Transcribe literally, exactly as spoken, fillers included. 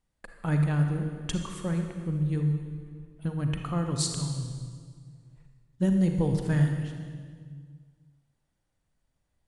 I gather took fright from you and went to Cardlestone. Then they both vanished.